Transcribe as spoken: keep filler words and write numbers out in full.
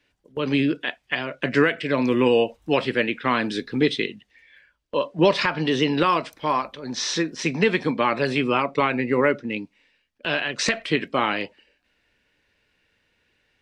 when we are directed on the law, what, if any, crimes are committed, what happened is in large part, in significant part, as you've outlined in your opening, uh, accepted by